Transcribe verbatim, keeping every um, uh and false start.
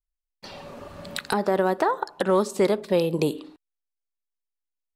ఆ తర్వాత rose syrup వేయండి.